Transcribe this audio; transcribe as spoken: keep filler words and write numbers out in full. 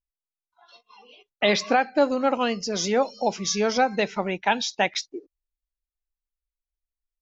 Es tracta d'una organització oficiosa de fabricants tèxtils.